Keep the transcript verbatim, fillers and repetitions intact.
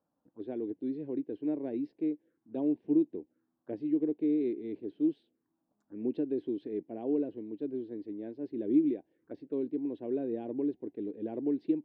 O sea, lo que tú dices ahorita, es una raíz que da un fruto. Casi yo creo que eh, Jesús, en muchas de sus eh, parábolas o en muchas de sus enseñanzas y la Biblia, casi todo el tiempo nos habla de árboles, porque lo, el árbol siempre